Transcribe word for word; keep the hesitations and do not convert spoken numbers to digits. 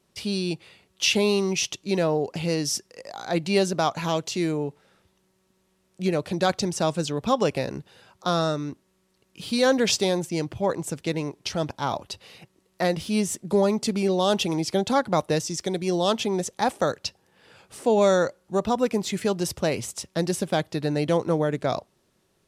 he changed, you know, his ideas about how to, you know, conduct himself as a Republican. Um, he understands the importance of getting Trump out. And he's going to be launching, and he's going to talk about this, he's going to be launching this effort for Republicans who feel displaced and disaffected and they don't know where to go.